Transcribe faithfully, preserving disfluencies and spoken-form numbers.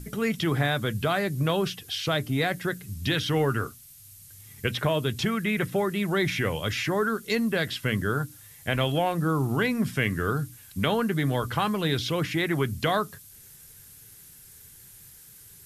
likely to have a diagnosed psychiatric disorder. It's called the two D to four D ratio, a shorter index finger and a longer ring finger, known to be more commonly associated with dark